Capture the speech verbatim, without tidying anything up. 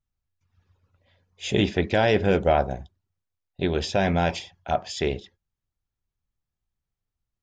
She forgave her brother, who was so much upset.